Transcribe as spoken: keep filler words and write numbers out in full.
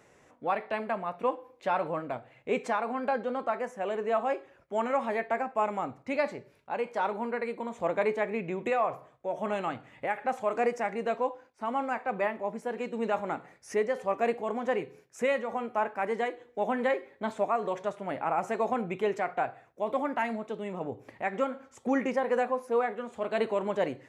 Work টাইমটা মাত্র চার ঘন্টা। এই চার ঘন্টার জন্য তাকে স্যালারি দেওয়া হয় পনেরো হাজার টাকা পার মান্থ, ঠিক আছে। আর এই চার ঘন্টাটা কি কোনো সরকারি চাকরি ডিউটি আওয়ার্স? কখনোই নয়। একটা সরকারি চাকরি দেখো, সামান্য একটা ব্যাংক অফিসারকেই তুমি দেখো না, সে যে সরকারি কর্মচারী, সে যখন তার কাজে যায় কখন যায় না সকাল দশটার সময়, আর আসে কখন বিকেল চারটায়। কতক্ষণ টাইম হচ্ছে তুমি ভাবো। একজন স্কুল টিচারকে দেখো, সেও একজন সরকারি কর্মচারী,